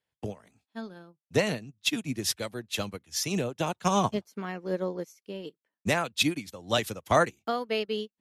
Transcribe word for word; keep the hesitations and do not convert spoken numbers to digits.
Boring. Hello. Then Judy discovered Chumba Casino dot com. It's my little escape. Now Judy's the life of the party. Oh, baby,